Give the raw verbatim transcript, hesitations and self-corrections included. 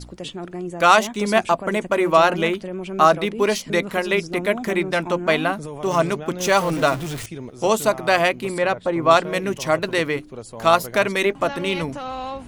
ਕਾਸ਼ ਕਿ ਮੈਂ ਆਪਣੇ ਪਰਿਵਾਰ ਲਈ ਆਦਿਪੁਰਸ਼ ਦੇਖਣ ਲਈ ਟਿਕਟ ਖਰੀਦਣ ਤੋਂ ਪਹਿਲਾਂ ਤੁਹਾਨੂੰ ਪੁੱਛਿਆ ਹੁੰਦਾ। ਹੋ ਸਕਦਾ ਹੈ ਕਿ ਮੇਰਾ ਪਰਿਵਾਰ ਮੈਨੂੰ ਛੱਡ ਦੇਵੇ, ਖਾਸ ਕਰ ਮੇਰੀ ਪਤਨੀ ਨੂੰ।